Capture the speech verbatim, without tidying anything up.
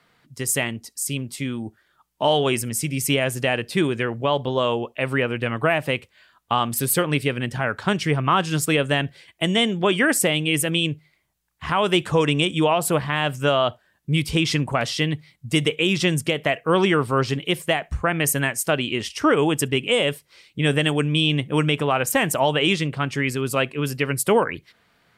descent seem to always, I mean, C D C has the data too, they're well below every other demographic. Um, so certainly if you have an entire country homogeneously of them, and then what you're saying is, I mean, how are they coding it? You also have the mutation question. Did the Asians get that earlier version? If that premise in that study is true, it's a big if, you know, then it would mean, it would make a lot of sense. All the Asian countries, it was like, it was a different story.